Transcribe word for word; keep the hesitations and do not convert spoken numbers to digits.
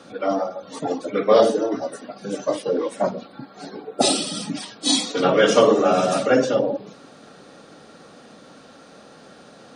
era hacerle palacio, hacer el paso de los faros. ¿Se la ve solo la brecha o...?